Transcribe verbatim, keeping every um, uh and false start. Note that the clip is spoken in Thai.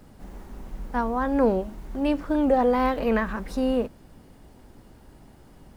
แต่ว่าหนูนี่เพิ่งเดือนแรกเองนะคะพี่